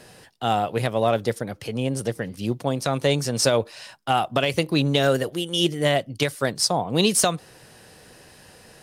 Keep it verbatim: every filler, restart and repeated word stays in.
Uh, we have a lot of different opinions, different viewpoints on things. And so, uh, but I think we know that we need that different song. We need some